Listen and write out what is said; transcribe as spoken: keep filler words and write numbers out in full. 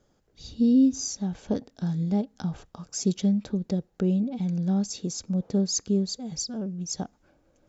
he suffered A lack of oxygen to the brain and lost his motor skills as A result